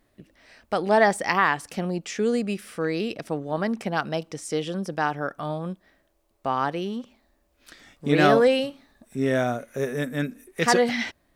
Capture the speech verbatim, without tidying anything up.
But let us ask, can we truly be free if a woman cannot make decisions about her own body? You really? Know, yeah. And, and it's, a, did...